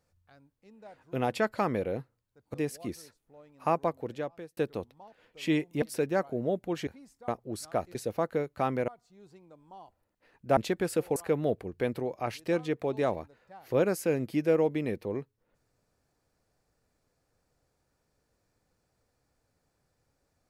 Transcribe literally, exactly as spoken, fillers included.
În acea cameră, deschis, apa curgea peste tot și el sădea cu mopul și era uscat să facă camera. Dar începe să folosească mopul pentru a șterge podeaua, fără să închidă robinetul.